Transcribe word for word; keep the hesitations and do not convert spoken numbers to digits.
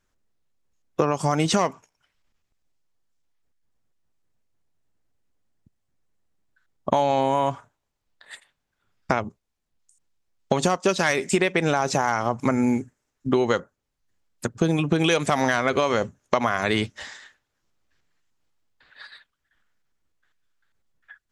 ตัวละครที่ชอบอ๋อครับผมชอบเจ้าชายที่ได้เป็นราชาครับมันดูแบบแต่เพิ่งเพิ่งเริ่มทำงานแล้วก็แบบประหม่าดี